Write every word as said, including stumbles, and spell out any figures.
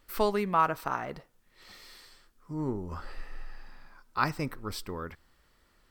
fully modified? Ooh, I think restored.